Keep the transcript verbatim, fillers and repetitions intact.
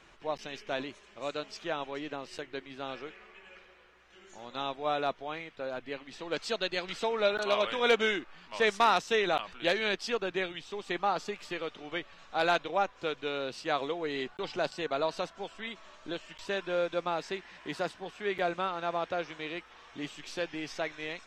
pouvoir s'installer. Rodonski a envoyé dans le cercle de mise en jeu. On envoie à la pointe à Desruisseaux. Le tir de Desruisseaux, le, le ah retour oui. et le but. C'est Massé, là. Il y a eu un tir de Desruisseaux. C'est Massé qui s'est retrouvé à la droite de Ciarlot et touche la cible. Alors, ça se poursuit, le succès de, de Massé. Et ça se poursuit également en avantage numérique, les succès des Saguenayens.